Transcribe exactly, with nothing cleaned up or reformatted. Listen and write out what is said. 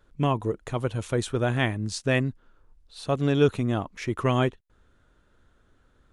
Margaret covered her face with her hands. Then, suddenly looking up, she cried,